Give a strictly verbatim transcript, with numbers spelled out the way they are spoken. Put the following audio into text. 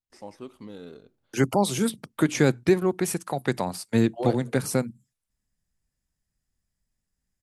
Sans sucre, mais Je pense juste que tu as développé cette compétence. Mais pour ouais, une personne,